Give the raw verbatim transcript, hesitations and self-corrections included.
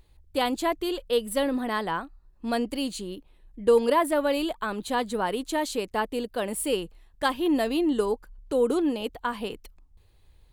त्यांच्यातील एक जण म्हणाला, मंत्रीजी, डोंगराजवळील आमच्या ज्वारीच्या शेतातील कणसे काही नवीन लोक तोडून नेत आहेत.